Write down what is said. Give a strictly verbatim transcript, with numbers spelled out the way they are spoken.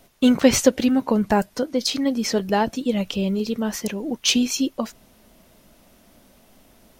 In questo primo contatto decine di soldati iracheni rimasero uccisi o feriti.